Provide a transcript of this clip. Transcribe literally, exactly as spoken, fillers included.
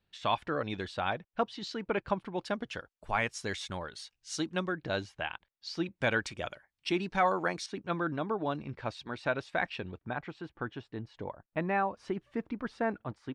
Softer on either side helps you sleep at a comfortable temperature, quiets their snores. Sleep Number does that. Sleep better together. J D Power ranks Sleep Number number one in customer satisfaction with mattresses purchased in-store. And now, save fifty percent on Sleep